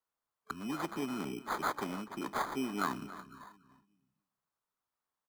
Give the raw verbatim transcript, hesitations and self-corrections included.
Musical note sustained to its full length.